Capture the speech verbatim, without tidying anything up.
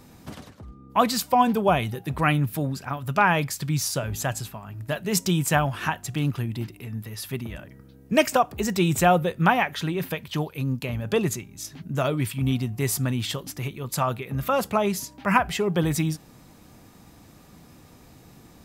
I just find the way that the grain falls out of the bags to be so satisfying that this detail had to be included in this video. Next up is a detail that may actually affect your in-game abilities, though if you needed this many shots to hit your target in the first place, perhaps your abilities